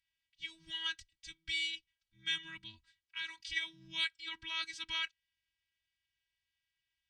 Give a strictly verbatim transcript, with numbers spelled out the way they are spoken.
You want to be memorable. I don't care what your blog is about.